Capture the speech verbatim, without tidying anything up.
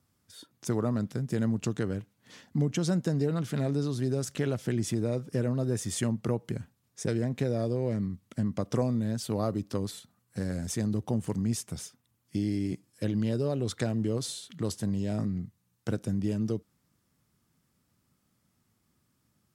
Seguramente, tiene mucho que ver. Muchos entendieron al final de sus vidas que la felicidad era una decisión propia. Se habían quedado en, en patrones o hábitos eh, siendo conformistas. Y el miedo a los cambios los tenían pretendiendo